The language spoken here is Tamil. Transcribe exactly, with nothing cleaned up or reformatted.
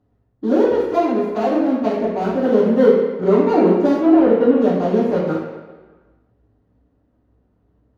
லேட்டஸ்டா இந்த ஸ்பைடர்மேன் படத்தை பார்த்ததுல இருந்து ரொம்ப உற்சாகமா இருக்குன்னு என் பையன் சொன்னான்.